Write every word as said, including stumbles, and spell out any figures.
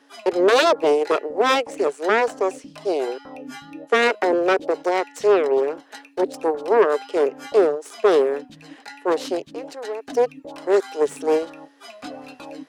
It may be that Rags has lost his hair, fat and lepidopteria, which the world can ill spare, for she interrupted breathlessly.